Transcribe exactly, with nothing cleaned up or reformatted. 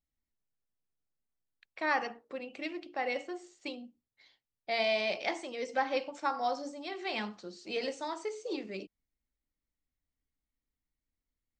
Cara, por incrível que pareça, sim. É, é assim, eu esbarrei com famosos em eventos e eles são acessíveis.